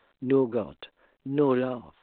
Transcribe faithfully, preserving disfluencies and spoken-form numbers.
no God, no love.